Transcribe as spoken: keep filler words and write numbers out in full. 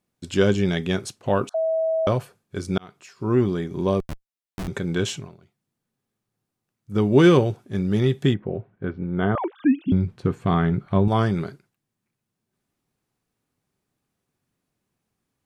judging against parts of yourself is not truly loving unconditionally. The will in many people is now seeking to find alignment.